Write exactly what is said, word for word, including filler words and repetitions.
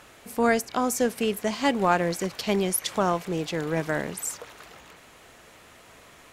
The forest also feeds the headwaters of Kenya's twelve major rivers.